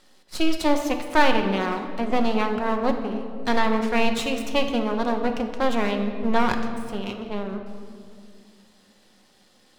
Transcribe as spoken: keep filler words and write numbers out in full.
She's just excited now, as any young girl would be, and I'm afraid she's taking a little wicked pleasure in not seeing him.